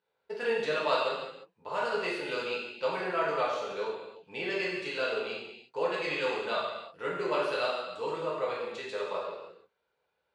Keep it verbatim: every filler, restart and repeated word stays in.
చిత్రన్ జలపాతం భారతదేశంలోని తమిళనాడు రాష్ట్రంలో నీలగిరి జిల్లాలోని కోటగిరిలో ఉన్న రెండు వరుసల జోరుగా ప్రవహించే జలపాతం.